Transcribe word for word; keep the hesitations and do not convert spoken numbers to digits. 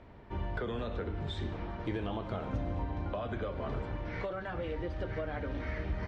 Corona தடுப்பூசி இது நமக்கானது, பாதுகாப்பானது. கொரோனாவை எதிர்த்து போராடுவோம்.